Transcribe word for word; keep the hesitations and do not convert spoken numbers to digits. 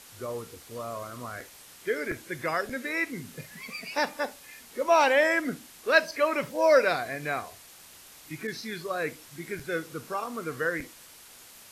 go with the flow. And I'm like, dude, it's the Garden of Eden. Come on, Aim. Let's go to Florida. And no. Because she was like, because the, the problem with a very